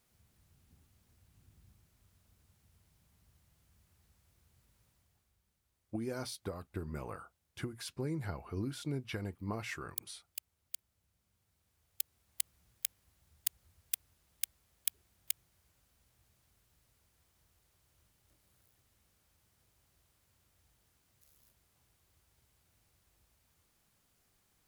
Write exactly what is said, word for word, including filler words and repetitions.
We asked Doctor Miller to explain how hallucinogenic mushrooms